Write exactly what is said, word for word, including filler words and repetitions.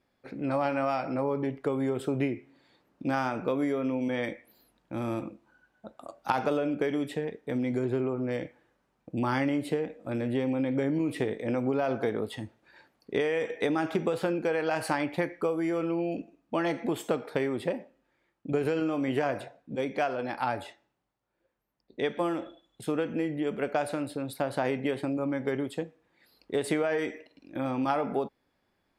નવા નવા નવોદિત કવિઓ સુધીના કવિઓનું મેં આકલન કર્યું છે, એમની ગઝલોને માણી છે અને જે મને ગમ્યું છે એનો ગુલાલ કર્યો છે. એ એમાંથી પસંદ કરેલા સાઠેક કવિઓનું પણ એક પુસ્તક થયું છે, ગઝલનો મિજાજ ગઈકાલ અને આજ. એ પણ સુરતની જ પ્રકાશન સંસ્થા સાહિત્ય સંગમે કર્યું છે. એ સિવાય મારો પોત